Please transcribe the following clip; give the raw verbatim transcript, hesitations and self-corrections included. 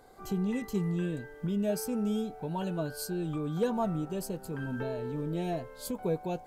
听你的听你，明年是你，我妈里嘛是有一嘛米的些做么呗，有呢是乖乖